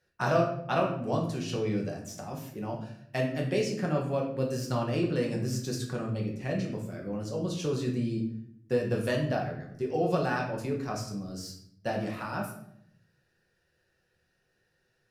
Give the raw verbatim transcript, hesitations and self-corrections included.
I don't I don't want to show you that stuff, you know? And and basically kind of what what this is now enabling, and this is just to kind of make it tangible for everyone, it almost shows you the the the Venn diagram, the overlap of your customers that you have.